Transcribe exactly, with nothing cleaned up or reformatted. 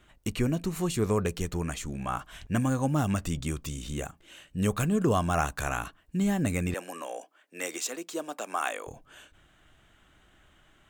Ikiona tubo ũcio ũthondeketwo na cuma na magego maya matingĩũtihia. Nyoka nĩ ũndũ wa marakara nĩ yanegenire mũno na ĩgĩcarĩkia mata mayo.